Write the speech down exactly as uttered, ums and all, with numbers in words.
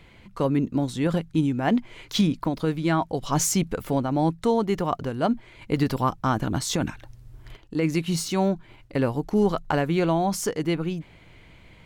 comme une mesure inhumaine qui contrevient aux principes fondamentaux des droits de l'homme et du droit international. L'exécution et le recours à la violence débrident